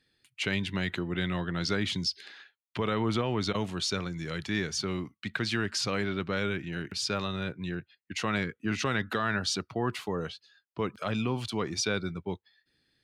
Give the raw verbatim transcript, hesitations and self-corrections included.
change maker within organizations. But I was always overselling the idea. So because you're excited about it, you're selling it, and you're you're trying to you're trying to garner support for it. But I loved what you said in the book.